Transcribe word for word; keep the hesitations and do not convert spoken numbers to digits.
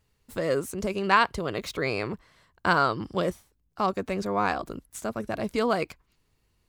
is and taking that to an extreme um, with All Good Things Are Wild and stuff like that. I feel like